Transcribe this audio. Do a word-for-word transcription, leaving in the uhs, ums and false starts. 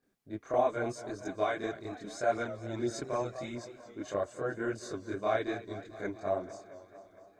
The province is divided into seven municipalities, which are further subdivided into cantons.